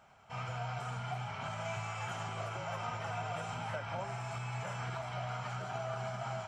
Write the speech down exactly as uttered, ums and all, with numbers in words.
Second.